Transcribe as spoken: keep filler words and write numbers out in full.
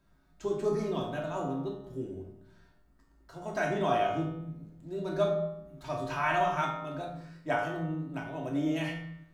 ช่วยช่วยพี่หน่อยนะเอ้ามันก็โหเขาเข้าใจพี่หน่อยอ่ะคือนี่มันก็ฉากสุดท้ายแล้วครับมันก็อยากให้มันหนังออกมาดีไง